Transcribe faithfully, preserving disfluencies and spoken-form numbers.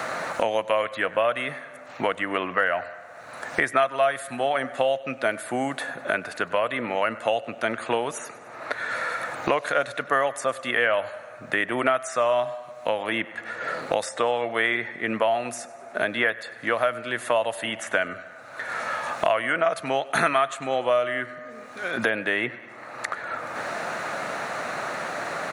or about your body, what you will wear. Is not life more important than food, and the body more important than clothes? Look at the birds of the air. They do not sow or reap or store away in barns, and yet your heavenly Father feeds them. Are you not more, much more value than they?